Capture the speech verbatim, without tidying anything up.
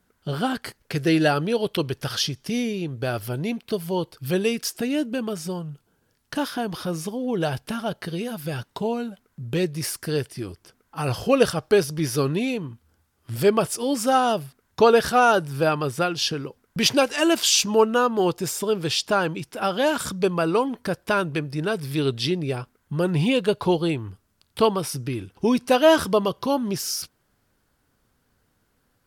רק כדי להמיר אותו בתכשיטים, באבנים טובות ולהצטייד במזון. ככה הם חזרו לאתר הקריאה והכל בדיסקרטיות. הלכו לחפש ביזונים ומצאו זהב, כל אחד והמזל שלו. בשנת אלף שמונה מאות עשרים ושתיים התארח במלון קטן במדינת וירג'יניה מנהיג הקוראים, תומאס ביל. הוא התארח במקום מספר